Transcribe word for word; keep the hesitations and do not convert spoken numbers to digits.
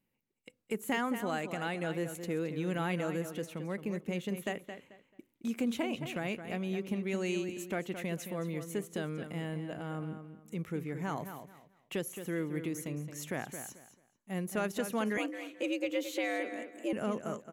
It sounds, it sounds like, like, and I know, and I know this too, and you and I know this just from working with patients, that you can change, right? I mean, you can really start to transform your system and um, improve your health just through reducing stress. And so I was just wondering if you could just share, you know,